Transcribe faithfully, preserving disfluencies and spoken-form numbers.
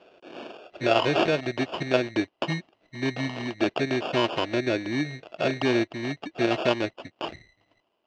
La recherche de déclinage de types nébuliers des connaissances en analyse algorithmique et informatique.